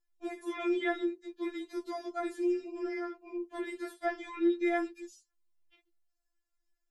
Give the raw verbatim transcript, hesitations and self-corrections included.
La economía del tetonito todo parece un modelo, un palito español de antes.